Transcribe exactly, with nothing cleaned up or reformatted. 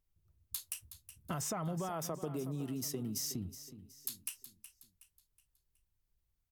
asaa mụbaa asatọ ga-enye iri ise na isii